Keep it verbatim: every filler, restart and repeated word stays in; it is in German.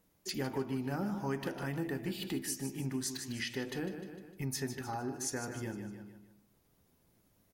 Jagodina heute eine der wichtigsten Industriestädte in Zentralserbien.